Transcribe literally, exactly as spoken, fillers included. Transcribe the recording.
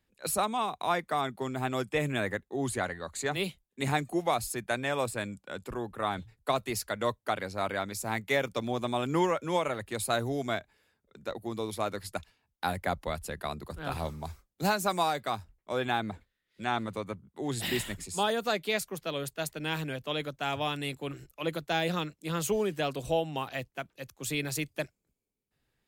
Samaan aikaan, kun hän oli tehnyt näitä uusia rikoksia, niin? niin hän kuvasi sitä Nelosen True Crime Katiska-dokkarisarjaa, missä hän kertoi muutamalle nuor- nuorellekin jossain huumekuntoutuslaitoksesta, älkää pojat sekaantuko tähän hommaan. Hän samaan aikaan oli näemmä, näemmä tuota uusissa bisneksissä. Mä oon jotain keskustelua tästä nähnyt, että oliko tää vaan niin kuin, oliko tää ihan, ihan suunniteltu homma, että, että kun siinä sitten